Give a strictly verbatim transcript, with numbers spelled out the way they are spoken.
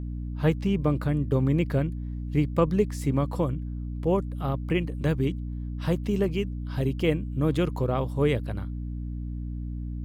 ᱦᱟᱭᱛᱤ ᱵᱟᱝᱠᱷᱟᱱ Dominican republic ᱥᱤᱢᱟᱹ ᱠᱷᱚᱱ ᱯᱳᱨᱴᱼᱚᱼᱯᱨᱤᱱᱥ ᱫᱷᱟᱹᱵᱤᱡ ᱦᱟᱭᱛᱤ ᱞᱟᱹᱜᱤᱫ ᱦᱟᱨᱤᱠᱮᱱ ᱱᱚᱡᱚᱨ ᱠᱚᱨᱟᱣ ᱦᱳᱭ ᱟᱠᱟᱱᱟ ᱾